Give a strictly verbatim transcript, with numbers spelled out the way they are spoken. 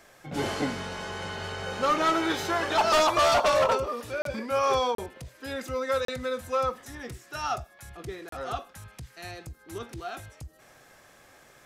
No, not in his shirt! No! No! No! Phoenix, we only got eight minutes left. Phoenix, stop! Okay, now right. Up and look left.